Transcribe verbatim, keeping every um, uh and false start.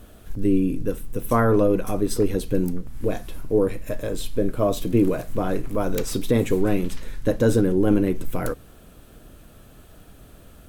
the, the the fire load obviously has been wet or has been caused to be wet by, by the substantial rains. That doesn't eliminate the fire.